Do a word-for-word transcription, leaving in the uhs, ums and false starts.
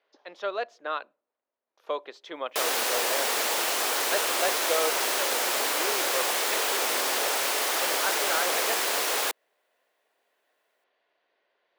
And so let's not focus too much on the go there. Let's, let's go to something really focused. And I, you know, I guess